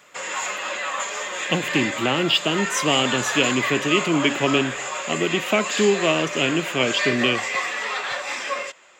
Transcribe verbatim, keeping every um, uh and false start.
Auf dem Plan stand zwar, dass wir eine Vertretung bekommen, aber de facto war es eine Freistunde.